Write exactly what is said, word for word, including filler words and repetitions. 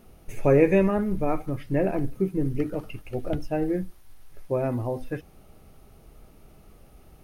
Der Feuerwehrmann warf noch schnell einen prüfenden Blick auf die Druckanzeige, bevor er im Haus verschwand.